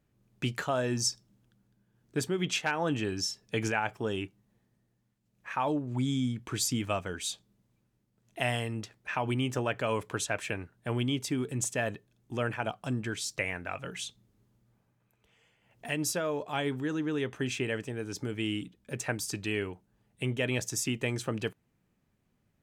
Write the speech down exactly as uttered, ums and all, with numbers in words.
because this movie challenges exactly how we perceive others and how we need to let go of perception, and we need to instead learn how to understand others. And so I really, really appreciate everything that this movie attempts to do in getting us to see things from different